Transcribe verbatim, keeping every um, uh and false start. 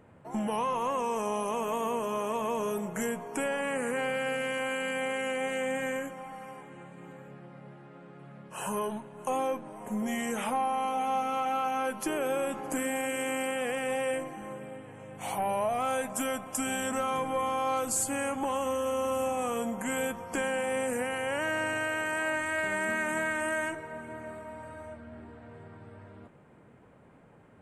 मांगते हैं हम अपनी हाजतें, हाजत रवा से मांगते